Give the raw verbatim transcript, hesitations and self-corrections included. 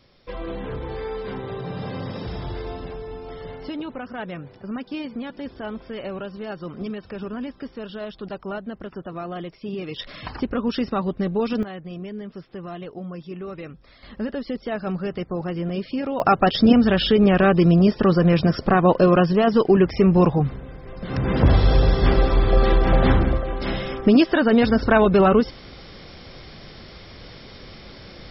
Сёння ў праграме. З Макея зняты санкцыі еўразвязу. Нямецкая журналістка сцвярджае, што дакладна працытавала Алексіевіч. Ці прагучыць магутны Божа на аднайменным фестывалі ў Магілёве. Гэта ўсё цягам гэтай паўгадзіны эфіру, а пачнем з рашэння Рады міністраў замежных справаў еўразвязу ў Люксембургу. Міністр замежных справаў Беларусі